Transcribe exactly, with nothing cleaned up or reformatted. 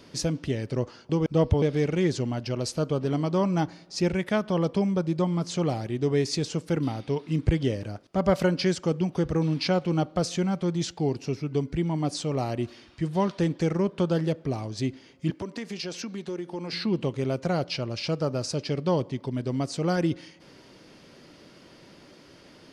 San Pietro, dove dopo aver reso omaggio alla statua della Madonna si è recato alla tomba di Don Mazzolari, dove si è soffermato in preghiera. Papa Francesco ha dunque pronunciato un appassionato discorso su Don Primo Mazzolari, più volte interrotto dagli applausi. Il pontefice ha subito riconosciuto che la traccia lasciata da sacerdoti come Don Mazzolari